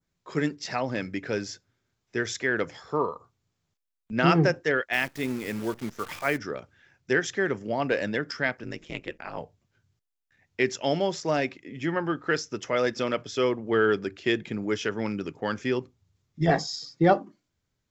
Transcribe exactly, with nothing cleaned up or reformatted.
couldn't tell him because they're scared of her. Not mm. that they're acting and working for Hydra. They're scared of Wanda and they're trapped and they can't get out. It's almost like, do you remember, Chris, the Twilight Zone episode where the kid can wish everyone into the cornfield? Yes. Yep.